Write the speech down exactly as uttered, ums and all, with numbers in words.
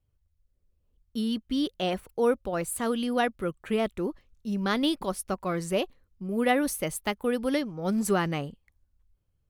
E P F অ'ৰ পইচা উলিওৱাৰ প্ৰক্ৰিয়াটো ইমানেই কষ্টকৰ যে মোৰ আৰু চেষ্টা কৰিবলৈ মন যোৱা নাই।